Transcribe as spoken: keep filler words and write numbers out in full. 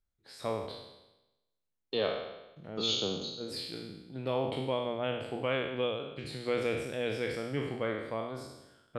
Sound. Ja, das Also, stimmt. als ich in der Autobahn an einem vorbei oder beziehungsweise als 'n R S sechs an mir vorbeigefahren ist,